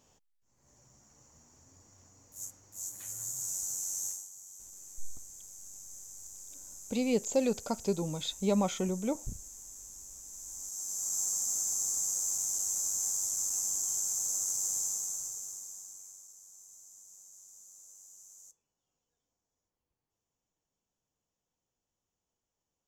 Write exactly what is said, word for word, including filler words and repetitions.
Привет, салют, как ты думаешь, я Машу люблю?